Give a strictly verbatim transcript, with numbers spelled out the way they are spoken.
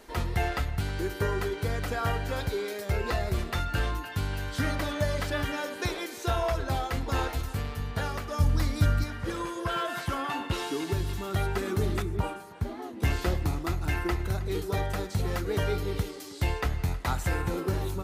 before we get out of here. Yeah. Tribulation has been so long, but ever we give you our strong. The West must perish. That's what Mama Africa is what I cherish. I said the West must